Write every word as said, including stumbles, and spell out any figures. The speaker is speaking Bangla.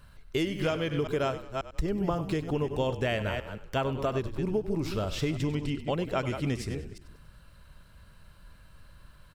এই গ্রামের লোকেরা থেমবাংকে কোনো কর দেয় না, কারণ তাদের পূর্বপুরুষরা সেই জমিটি অনেক আগে কিনেছিলেন।